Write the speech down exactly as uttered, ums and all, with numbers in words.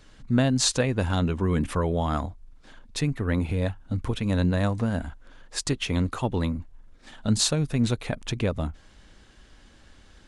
Men stay the Hand of Ruin for a while, tinkering here and putting in a nail there, stitching and cobbling, and so things are kept together.